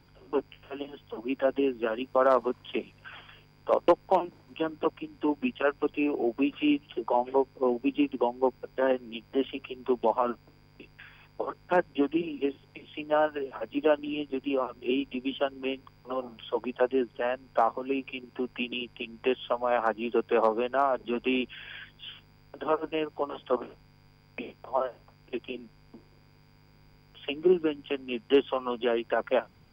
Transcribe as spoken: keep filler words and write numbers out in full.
স্থগিতাদেশ জারি করা হচ্ছে ততক্ষণ পর্যন্ত কিন্তু বিচারপতি অভিজিৎ গঙ্গ অভিজিৎ গঙ্গোপাধ্যায়ের নির্দেশে কিন্তু বহাল। অর্থাৎ যদি এসপি সিনহার হাজিরা নিয়ে যদি এই ডিভিশন বেঞ্চ কোন স্থগিতাদেশ দেন তাহলেই কিন্তু তিনি তিনটের সময় হাজির হতে হবে না। আর যদি ধরনের কোন স্থগিতাদেশ হয় সিঙ্গেল বেঞ্চের নির্দেশ অনুযায়ী তাকে